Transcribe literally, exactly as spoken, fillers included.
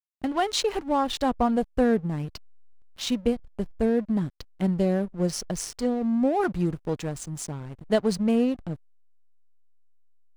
And when she had washed up on the third night, she bit the third nut, and there was a still more beautiful dress inside that was made of